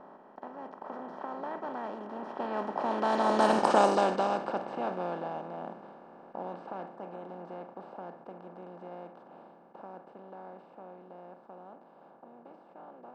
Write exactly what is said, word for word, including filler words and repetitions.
Evet, kurumsallar bana ilginç geliyor bu konuda. Hani onların kuralları daha katı ya böyle hani. O saatte gelinecek, bu saatte gidilecek, tatiller şöyle falan. Ama biz şu anda